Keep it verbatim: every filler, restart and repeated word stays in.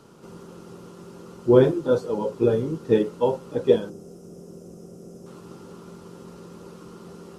When does our plane take off again?